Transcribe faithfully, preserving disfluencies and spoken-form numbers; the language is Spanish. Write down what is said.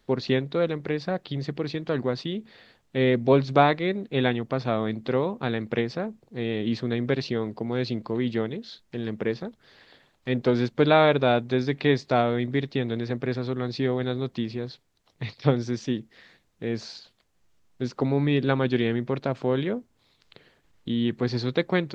por ciento de la empresa, quince por ciento, algo así. Eh, Volkswagen el año pasado entró a la empresa, eh, hizo una inversión como de cinco billones en la empresa. Entonces, pues la verdad, desde que he estado invirtiendo en esa empresa solo han sido buenas noticias. Entonces, sí, es, es como mi, la mayoría de mi portafolio. Y pues eso te cuento.